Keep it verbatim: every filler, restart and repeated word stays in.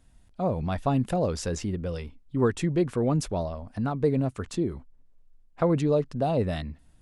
"Oh, my fine fellow," says he to Billy, "you are too big for one swallow, and not big enough for two. How would you like to die, then?"